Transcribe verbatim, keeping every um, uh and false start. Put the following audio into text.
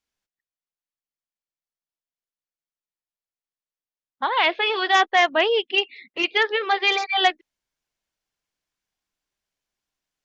हाँ, ऐसा ही हो जाता है भाई कि टीचर्स भी मजे लेने लग